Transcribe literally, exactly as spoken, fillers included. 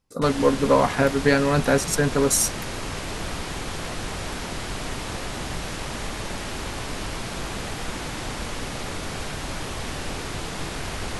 اسألك برضه لو حابب يعني، ولا انت عايز تسأل انت بس؟